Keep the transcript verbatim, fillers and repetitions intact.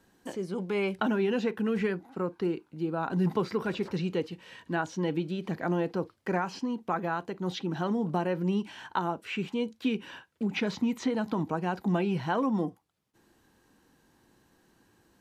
si zuby. Ano, jen řeknu, že pro ty divá, posluchače, kteří teď nás nevidí, tak ano, je to krásný plakátek, nosím helmu barevný a všichni ti účastníci na tom plakátku mají helmu.